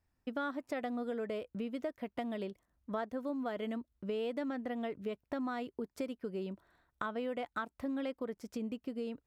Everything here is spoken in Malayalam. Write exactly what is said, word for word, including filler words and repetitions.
വിവാഹച്ചടങ്ങുകളുടെ വിവിധ ഘട്ടങ്ങളിൽ വധുവും വരനും വേദമന്ത്രങ്ങൾ വ്യക്തമായി ഉച്ചരിക്കുകയും അവയുടെ അർത്ഥങ്ങളെക്കുറിച്ച് ചിന്തിക്കുകയും